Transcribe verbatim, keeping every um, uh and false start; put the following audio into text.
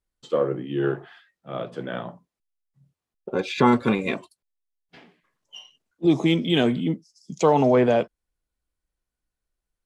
start of the year uh, to now. Uh, Sean Cunningham. Luke, you, you know, you throwing away that